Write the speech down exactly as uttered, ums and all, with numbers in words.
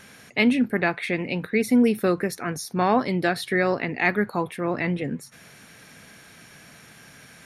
Engine production increasingly focused on small industrial and agricultural engines.